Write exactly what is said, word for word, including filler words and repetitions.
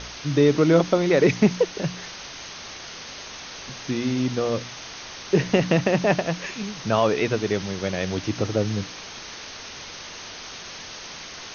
de problemas familiares. Sí, no. No, esa sería muy buena, es muy chistosa también.